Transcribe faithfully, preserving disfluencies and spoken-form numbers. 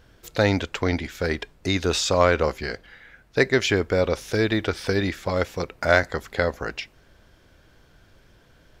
fifteen to twenty feet either side of you. That gives you about a thirty to thirty-five foot arc of coverage.